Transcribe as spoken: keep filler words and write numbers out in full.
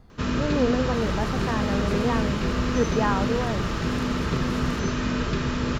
พรุ่งนี้มันวันหยุดราชการแล้วหรือยังหยุดยาวด้วย